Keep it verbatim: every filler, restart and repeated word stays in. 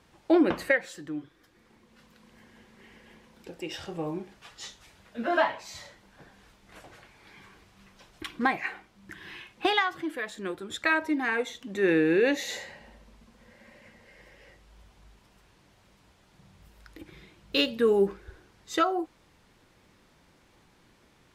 om het vers te doen. Dat is gewoon een bewijs. Maar ja, helaas geen verse notenmuskaat in huis, dus ik doe zo.